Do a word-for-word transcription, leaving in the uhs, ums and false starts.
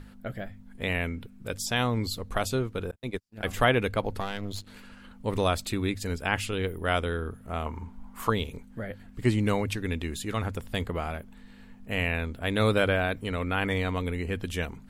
Okay. And that sounds oppressive, but I think it, no. I've tried it a couple times over the last two weeks, and it's actually rather um, freeing. Right. Because you know what you're going to do, so you don't have to think about it. And I know that at you know nine a.m. I'm going to hit the gym.